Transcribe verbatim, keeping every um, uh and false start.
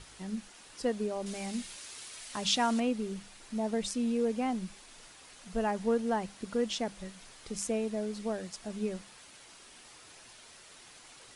said the old man. "I shall maybe never see you again, but I would like the Good Shepherd to say those words of you."